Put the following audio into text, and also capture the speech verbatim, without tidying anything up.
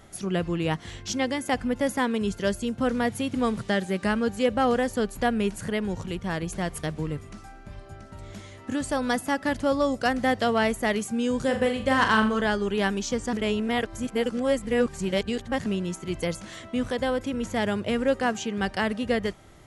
სრულებულია. შინაგან საქმეთა სამინისტროს ინფორმაციით მომხდარზე გამოძიება ორას ოცდამეცხრე მუხლით არის დაწყებული. ბრუსელმა საქართველო უკან დატოვა, ეს არის მიუღებელი და ამორალური, ამის შესამძლეიმერ მინისტრი წერს. მიუხედავად იმისა, რომ ევროკავშირმა კარგი გადაწყვეტილება